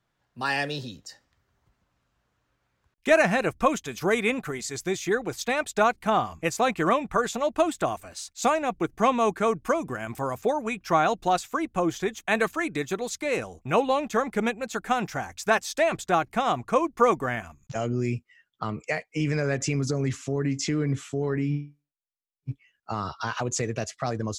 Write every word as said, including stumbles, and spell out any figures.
Miami Heat. Get ahead of postage rate increases this year with Stamps dot com. It's like your own personal post office. Sign up with promo code PROGRAM for a four-week trial plus free postage and a free digital scale. No long-term commitments or contracts. That's Stamps dot com, code PROGRAM. Ugly. Um, even though that team was only forty-two and forty, uh, I would say that that's probably the most